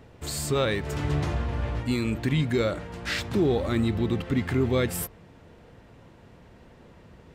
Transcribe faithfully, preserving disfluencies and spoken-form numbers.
Сайт. Интрига. Что они будут прикрывать?